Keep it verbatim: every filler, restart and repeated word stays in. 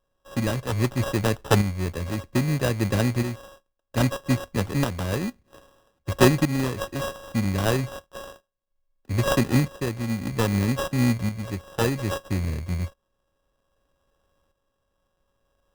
vielleicht auch wirklich so weit kommen wird. Also ich bin da gedanklich ganz dicht noch immer bei. Ich denke mir, es ist vielleicht ein bisschen unfair gegenüber Menschen, die diese Folgesysteme, die